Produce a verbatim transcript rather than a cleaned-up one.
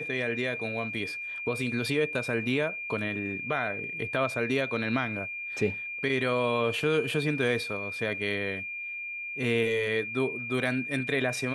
estoy al día con One Piece. Vos inclusive estás al día con el... Va, estabas al día con el manga. Sí. Pero yo, yo siento eso, o sea que eh, du- duran- entre la semana